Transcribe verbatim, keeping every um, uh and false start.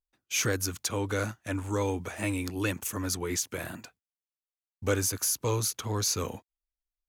shreds of toga and robe hanging limp from his waistband. But his exposed torso